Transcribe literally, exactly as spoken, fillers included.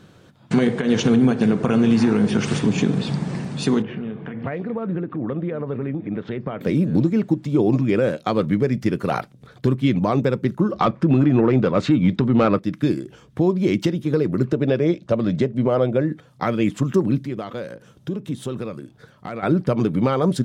Мы, конечно, внимательно проанализируем все, что случилось. Сегодняшнее பயங்கரவாதிகளுக்கு உடந்தையானவர்களின் இந்த செயற்பாட்டை முதுகில் குத்திய ஒன்று என அவர் விவரித்திருக்கிறார். துருக்கியின் வான்பரப்பிற்குள் அத்துமீறி நுழைந்த ரஷ்ய யுத்த விமானத்திற்கு போதிய எச்சரிக்கைகளை விடுத்த பின்னரே தமது ஜெட் விமானங்கள் அதனை சுற்று வீழ்த்தியதாக துருக்கி சொல்கிறது. ஆனால் தமது விமானம்